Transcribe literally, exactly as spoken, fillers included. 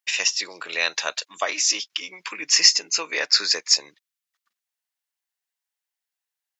Befestigung gelernt hat, weiß sich gegen Polizisten zur Wehr zu setzen.